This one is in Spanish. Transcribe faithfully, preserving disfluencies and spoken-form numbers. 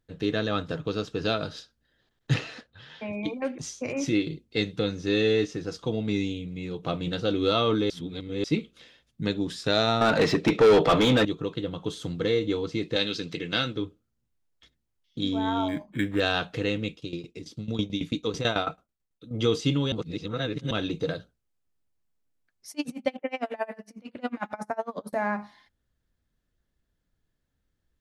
te ir a levantar cosas pesadas. Eh, Y- ok. Sí, entonces esa es como mi, mi dopamina saludable. Es un M- Sí, me gusta ese tipo de dopamina. Yo creo que ya me acostumbré, llevo siete años entrenando y, Wow. y ya créeme que es muy difícil. O sea, yo sí no voy a decir mal, literal. Sí, sí te creo, la verdad, sí te creo, me ha pasado, o sea,